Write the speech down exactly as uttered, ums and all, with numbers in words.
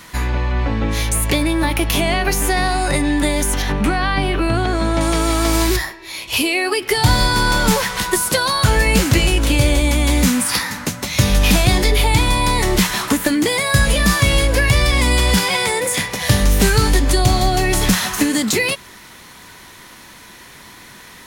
spinning like a carousel in this bright room. Here we go, the story begins, hand in hand with a million grins. Through the doors, through the dreams.